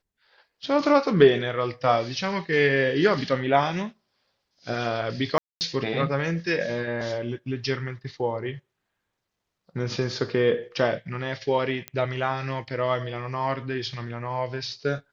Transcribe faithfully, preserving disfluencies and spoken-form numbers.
Sono trovato bene in realtà, diciamo che io abito a Milano, eh, Bicocca Ok? sfortunatamente è le- leggermente fuori, nel senso che, cioè, non è fuori da Milano, però è Milano Nord, io sono a Milano Ovest,